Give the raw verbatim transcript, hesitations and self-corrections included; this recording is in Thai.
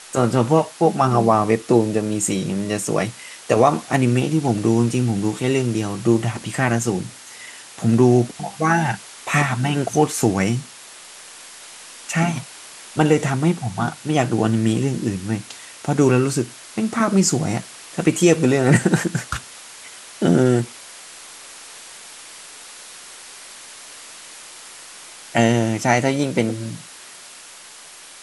ส่วนส่วนพวกพวกมังฮวาเว็บตูนจะมีสีมันจะสวยแต่ว่าอนิเมะที่ผมดูจริงๆผมดูแค่เรื่องเดียวดูดาบพิฆาตอสูรผมดูเพราะว่าภาพแม่งโคตรสวยใช่มันเลยทำให้ผมอะไม่อยากดูอนิเมะเรื่องอื่นเว้ยพอดูแล้วรู้สึกแม่งภาพไม่สวยอะถ้าไปเทียบกับเรื่องนั้นเออเออใช่ถ้ายิ่งเป็น